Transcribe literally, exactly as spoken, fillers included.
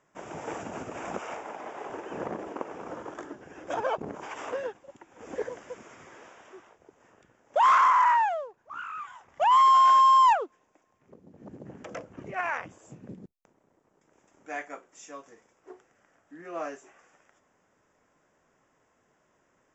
Yes! Back up at the shelter. Realize